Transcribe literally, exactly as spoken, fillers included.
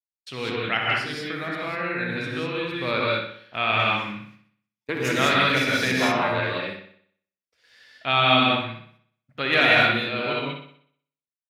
to really practicing for Darkfire and his abilities, but um, you know, not even at the same time. Um, but yeah, I mean, uh,